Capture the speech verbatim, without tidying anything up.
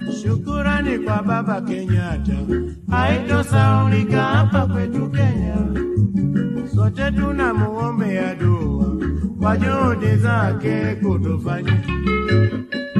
Shukurani kwa Baba Kenyatta, haitosahaulika hapa kwetu Kenya. Sote tunamuombea dua kwa juhudi zake kutufanya